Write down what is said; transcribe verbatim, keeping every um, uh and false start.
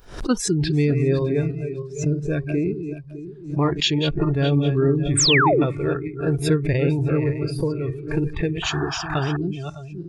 Listen to me, Amelia, said Becky, marching up and down the room before the other and surveying her with a sort of contemptuous kindness.